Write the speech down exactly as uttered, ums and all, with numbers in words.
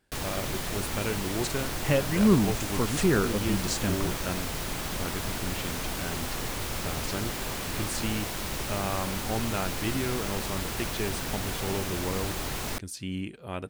Uh, it was better in the water. Head yeah, removed for fear of the distemper. Than uh, different conditions, and uh, so you can see um, on that video and also on the pictures published all over the world. You can see uh, that